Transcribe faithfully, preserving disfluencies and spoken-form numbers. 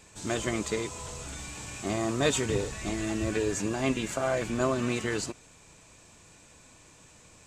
measuring tape and measured it, and it is ninety-five millimeters.